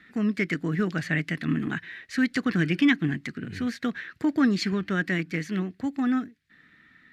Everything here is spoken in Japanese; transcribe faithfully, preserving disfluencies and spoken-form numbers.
こう見ててこう評価されてたものがそういったことができなくなってくる。そうすると個々に仕事を与えてその個々の